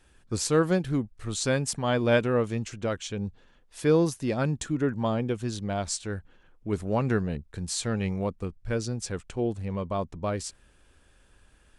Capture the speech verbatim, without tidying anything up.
The servant who presents my letter of introduction fills the untutored mind of his master with wonderment concerning what the peasants have told him about the bison.